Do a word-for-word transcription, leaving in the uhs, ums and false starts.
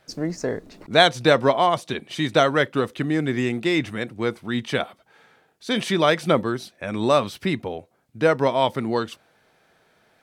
It's research. That's Deborah Austin. She's Director of Community Engagement with Reach Up. Since she likes numbers and loves people, Deborah often works